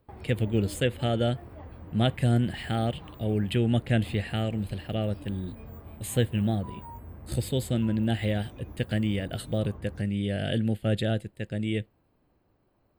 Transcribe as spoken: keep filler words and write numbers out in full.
كيف أقول، الصيف هذا ما كان حار أو الجو ما كان فيه حار مثل حرارة الصيف الماضي، خصوصا من الناحية التقنية، الأخبار التقنية، المفاجآت التقنية.